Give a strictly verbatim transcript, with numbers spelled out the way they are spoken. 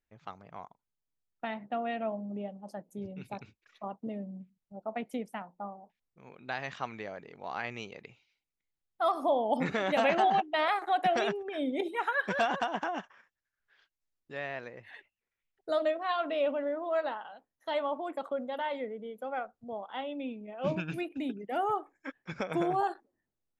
ยังฟังไม่ออกไปต้องไปโรงเรียนภาษาจีนสักคอร์สหนึ่งแล้วก็ไปจีบสาวต่อได้แค่คำเดียวดิบอกไอ้นี่อะดิโอ้โหอย่าไปพูดนะเขาจะวิ่งหนี แย่เลยลองนึกภาพดีคุณไม่พูดอ่ะใครมาพูดกับคุณก็ได้อยู่ดีๆก็แบบบอกไอ้หนีแล้ววิ่งหนีเด้อกลัว